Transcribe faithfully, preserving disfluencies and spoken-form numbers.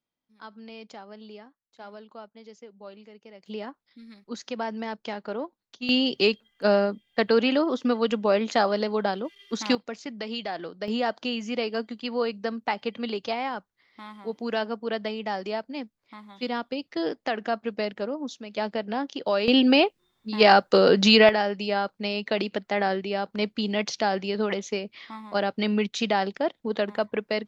हम्म। आपने चावल लिया, हम्म। चावल को आपने जैसे बॉईल करके रख लिया। हम्म। उसके बाद में आप क्या करो कि एक अ, कटोरी लो, उसमें वो जो बॉइल्ड चावल है वो डालो, उसके हाँ। ऊपर से दही डालो। दही आपके इजी रहेगा क्योंकि वो एकदम पैकेट में लेके आए आप। हाँ। वो हाँ। पूरा का पूरा दही डाल दिया आपने। हाँ। हाँ। फिर आप एक तड़का प्रिपेयर करो। उसमें क्या करना कि ऑयल में ये हाँ। आप जीरा डाल दिया आपने, कड़ी पत्ता डाल दिया आपने, पीनट्स डाल दिए थोड़े से, हाँ। हाँ। और आपने मिर्ची डालकर वो हाँ। तड़का प्रिपेयर